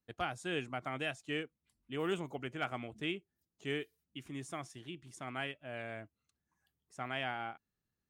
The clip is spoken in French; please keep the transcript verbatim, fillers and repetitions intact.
Mais pas à ça. Je m'attendais à ce que les Oilers ont complété la remontée, qu'ils finissent en série puis qu'ils s'en aillent, euh, qu'ils s'en aillent à,